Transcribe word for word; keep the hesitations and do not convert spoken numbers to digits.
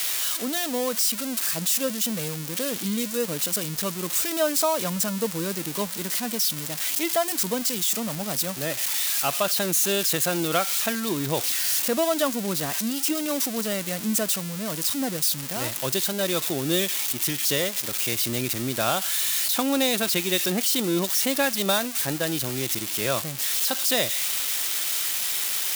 오늘 뭐 지금 간추려주신 내용들을 일, 이 부에 걸쳐서 인터뷰로 풀면서 영상도 보여드리고 이렇게 하겠습니다. 일단은 두 번째 이슈로 넘어가죠. 네, 아빠 찬스 재산 누락 탈루 의혹. 대법원장 후보자 이균용 후보자에 대한 인사청문회 어제 첫날이었습니다. 네, 어제 첫날이었고 오늘 이틀째 이렇게 진행이 됩니다. 청문회에서 제기됐던 핵심 의혹 세 가지만 간단히 정리해 드릴게요. 네. 첫째,